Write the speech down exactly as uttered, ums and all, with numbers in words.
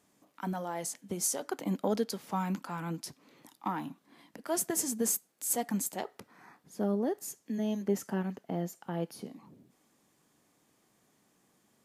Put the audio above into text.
analyze this circuit in order to find current I. Because this is the second step, so let's name this current as I two.